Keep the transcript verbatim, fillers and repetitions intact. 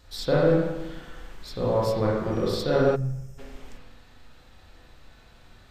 seven. So I'll select Windows seven.